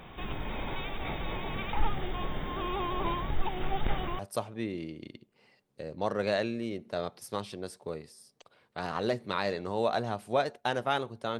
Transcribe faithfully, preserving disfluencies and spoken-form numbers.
واحد صاحبي آه، مرة جه قال لي انت ما بتسمعش الناس كويس. علقت معايا لان هو قالها في وقت انا فعلا كنت